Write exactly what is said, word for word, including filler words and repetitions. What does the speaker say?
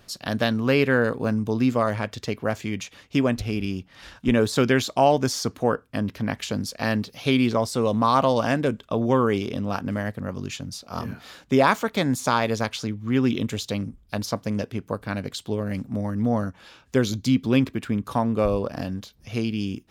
And then later, when Bolivar had to take refuge, he went to Haiti. You know, so there's all this support and connections. And Haiti is also a model and a, a worry in Latin American revolutions. Um, yeah. The African side is actually really interesting and something that people are kind of exploring more and more. There's a deep link between Congo and Haiti.